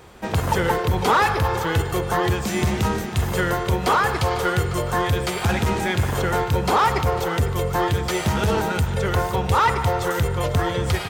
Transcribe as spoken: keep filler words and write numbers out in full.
Turco mad, turco crazy, turco mad, turco crazy. I like him turco mad, turco crazy, turco mad, turco crazy.